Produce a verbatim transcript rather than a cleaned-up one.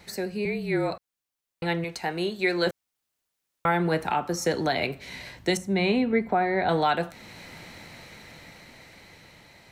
So here you're on your tummy, you're lifting arm with opposite leg. This may require a lot of